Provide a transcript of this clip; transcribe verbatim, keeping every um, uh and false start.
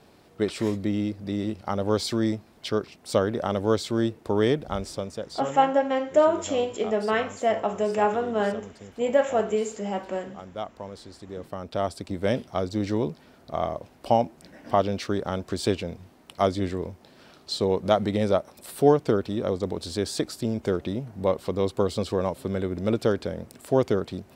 which will be the anniversary church, sorry, the anniversary parade and sunset ceremony. A fundamental change in the mindset of the government needed for this to happen. And that promises to be a fantastic event, as usual. Uh, pomp, pageantry, and precision, as usual. So that begins at four thirty. I was about to say sixteen thirty, but for those persons who are not familiar with the military time, four thirty.